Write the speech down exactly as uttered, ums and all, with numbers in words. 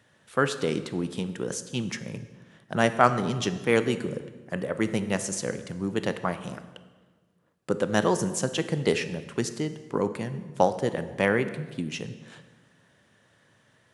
First day till we came to a steam train, and I found the engine fairly good and everything necessary to move it at my hand. But the metal's in such a condition of twisted, broken, vaulted, and buried confusion